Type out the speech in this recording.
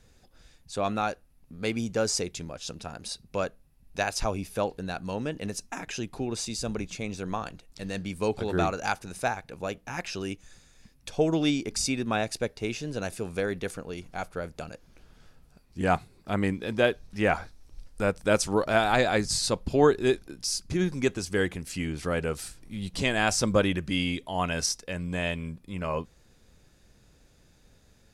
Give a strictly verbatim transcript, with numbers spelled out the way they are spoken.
So I'm not, maybe he does say too much sometimes, but that's how he felt in that moment. And it's actually cool to see somebody change their mind and then be vocal Agreed. About it after the fact of like, actually totally exceeded my expectations and I feel very differently after I've done it. Yeah. I mean, that, yeah, that that's, I, I support it. It's, people can get this very confused, right? Of you can't ask somebody to be honest and then, you know,